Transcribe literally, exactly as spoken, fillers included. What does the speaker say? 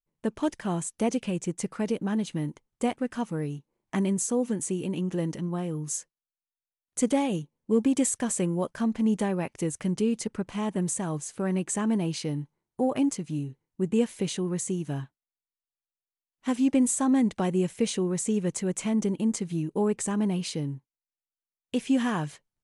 the podcast dedicated to credit management, debt recovery, and insolvency in England and Wales. Today, we'll be discussing what company directors can do to prepare themselves for an examination or interview with the official receiver. Have you been summoned by the official receiver to attend an interview or examination? If you have,